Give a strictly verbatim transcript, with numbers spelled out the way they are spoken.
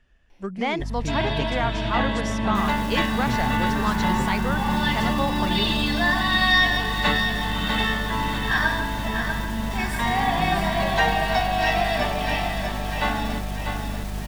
Then we'll try to figure out how to respond if Russia were to launch a cyber, chemical, or nuclear.